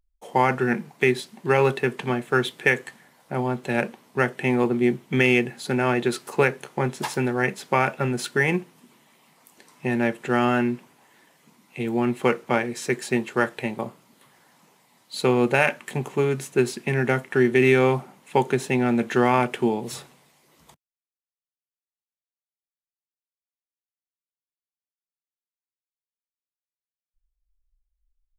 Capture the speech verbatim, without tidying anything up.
quadrant based relative to my first pick. I want that rectangle to be made. So now I just click once it's in the right spot on the screen, and I've drawn a one foot by six inch rectangle. So that concludes this introductory video focusing on the draw tools.